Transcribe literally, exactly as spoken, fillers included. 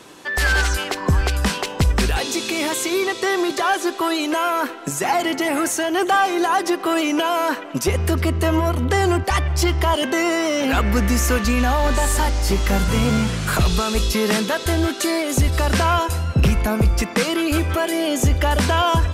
रज के हसीन ते मिजाज कोई ना, जहर जे हुसन दा इलाज कोई ना। जे तू किते मुर्दे नू टच कर दे, रब दी सोजीना ओदा सच कर दे। ख्वाबां विच रहिंदा तेनू चेज करदा, गीतां विच तेरी ही परहेज करदा।